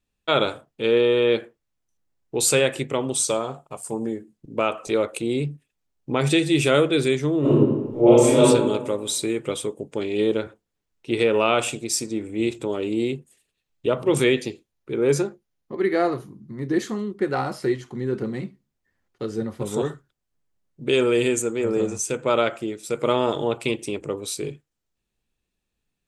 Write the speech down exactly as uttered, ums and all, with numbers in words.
Cara, é, vou sair aqui para almoçar. A fome bateu aqui. Mas desde já eu desejo um, um bom fim de semana para você, para sua companheira. Que relaxem, que se divirtam aí e aproveitem, beleza? Obrigado. Me deixa um pedaço aí de comida também, fazendo um favor. Beleza, Tá, beleza. tá. Separar aqui, separar uma, uma quentinha para você.